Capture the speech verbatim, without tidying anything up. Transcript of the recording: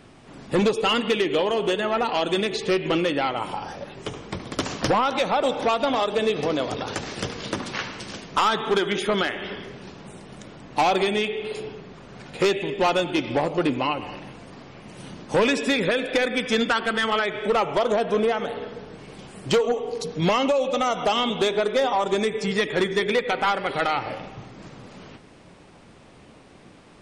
हिंदुस्तान के लिए गौरव देने वाला ऑर्गेनिक स्टेट बनने जा रहा है। वहां के हर उत्पादन ऑर्गेनिक होने वाला है। आज पूरे विश्व में ऑर्गेनिक खेत उत्पादन की बहुत बड़ी मांग है। होलिस्टिक हेल्थ केयर की चिंता करने वाला एक पूरा वर्ग है दुनिया में, जो मांगो उतना दाम देकर के ऑर्गेनिक चीजें खरीदने के लिए कतार में खड़ा है।